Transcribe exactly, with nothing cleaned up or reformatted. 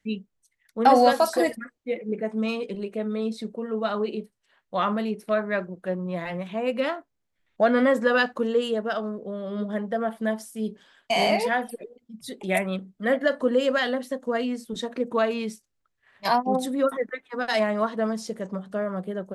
فيه. والناس هو بقى في الشارع فقرة ماشية، اللي كانت ما... اللي كان ماشي وكله بقى وقف وعمال يتفرج، وكان يعني حاجة. وانا نازلة بقى الكلية بقى و- ومهندمة في نفسي ومش عارفة ايه، يعني نازلة الكلية بقى لابسة كويس وشكل كويس، اه وتشوفي واحدة تانية بقى، يعني واحدة ماشية كانت محترمة كده